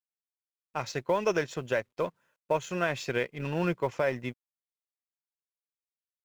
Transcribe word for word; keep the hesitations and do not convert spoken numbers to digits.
A seconda del soggetto, possono essere in un unico file di